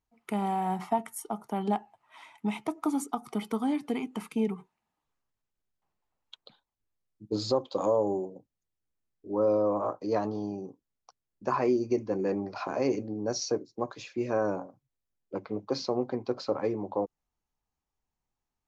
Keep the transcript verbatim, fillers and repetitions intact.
كفاكتس اكتر، لا، محتاج قصص اكتر تغير طريقة تفكيره. بالظبط اه. ويعني ده حقيقي جدا، لأن الحقائق اللي الناس بتتناقش فيها، لكن القصة ممكن تكسر أي مقاومة.